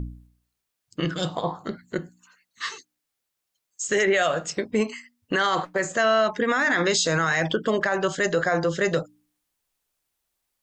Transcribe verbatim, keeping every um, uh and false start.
No, stereotipi. No, questa primavera invece no, è tutto un caldo freddo, caldo freddo.